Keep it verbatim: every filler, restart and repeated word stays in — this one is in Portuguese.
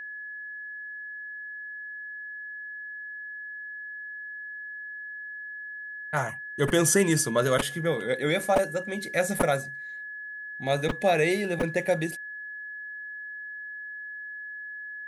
Ah, eu pensei nisso, mas eu acho que, meu, eu eu ia falar exatamente essa frase. Mas eu parei, levantei a cabeça.